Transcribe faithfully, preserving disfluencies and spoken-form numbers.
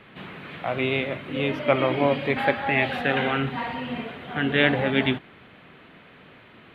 और ये ये इसका लोगो आप देख सकते हैं Excel one hundred heavy duty